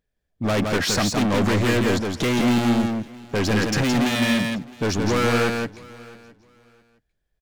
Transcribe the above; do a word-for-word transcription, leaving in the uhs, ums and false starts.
Like, like there's, there's something, something over here, there's, there's gaming, there's entertainment, there's work,